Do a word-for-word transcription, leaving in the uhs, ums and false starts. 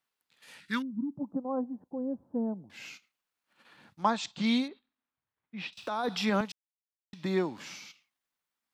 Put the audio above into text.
É um grupo que nós desconhecemos, mas que está diante de Deus.